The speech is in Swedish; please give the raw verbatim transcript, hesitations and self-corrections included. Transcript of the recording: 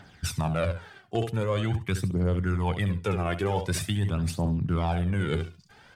lyssnande. Och när du har gjort det så behöver du då inte den här gratisfeeden som du är i nu.